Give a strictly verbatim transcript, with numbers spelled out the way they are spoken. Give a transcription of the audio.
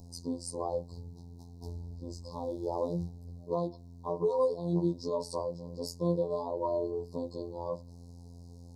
speaks like he's kind of yelling. Like a really angry drill sergeant. Just think of that while you're thinking of